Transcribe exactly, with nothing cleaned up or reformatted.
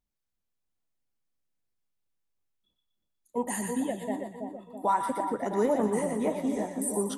انت هتبيع فعلا. وعلى فكره الادويه اللي هتبيع فيها، بس